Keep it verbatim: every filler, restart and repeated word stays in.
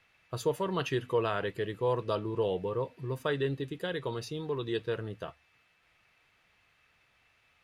La sua forma circolare che ricorda l'uroboro lo fa identificare come simbolo di eternità.